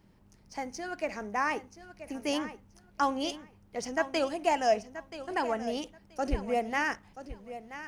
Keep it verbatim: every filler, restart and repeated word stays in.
ฉันเชื่อว่าแกทำได้จริงๆเอางี้เดี๋ยวฉันจะติวให้แกเลยตั้งแต่วันนี้จนถึงเดือนหน้า